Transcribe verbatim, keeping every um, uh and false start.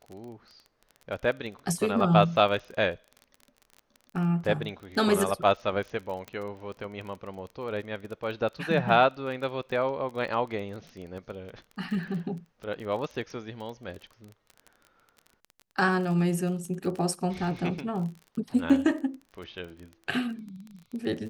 curso. Eu até brinco que quando ela passar vai ser... É. Ah, até tá. brinco que Não, quando ela passar vai ser bom, que eu vou ter uma irmã promotora, aí minha vida pode dar tudo errado, ainda vou ter alguém, alguém assim, né? Pra, pra... Igual você com seus irmãos médicos, né? Ah, não, mas eu não sinto que eu posso contar tanto, não. Ah, poxa vida.